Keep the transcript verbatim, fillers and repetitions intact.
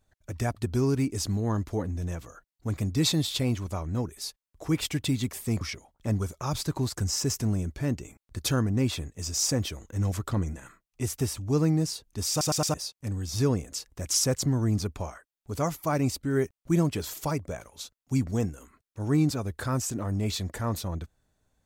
Adaptability is more important than ever. When conditions change without notice, quick strategic thinking is crucial. And with obstacles consistently impending, determination is essential in overcoming them. It's this willingness, decisiveness, and resilience that sets Marines apart. With our fighting spirit, we don't just fight battles, we win them. Marines are the constant our nation counts on to